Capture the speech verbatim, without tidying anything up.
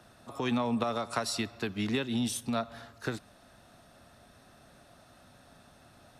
қойнауындағы қасиетті билер институтына кірді.